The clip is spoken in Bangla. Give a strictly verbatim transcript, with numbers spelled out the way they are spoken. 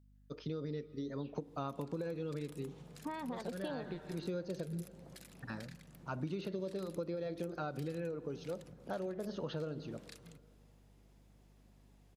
দক্ষিণী অভিনেত্রী এবং খুব পপুলার একজন অভিনেত্রী। হ্যাঁ হ্যাঁ সেখানে আরেকটি বিষয় হচ্ছে সেখানে হ্যাঁ আর বিজয় সেতুপতি বলে একজন ভিলেনের রোল করেছিল, তার রোলটা জাস্ট অসাধারণ ছিল।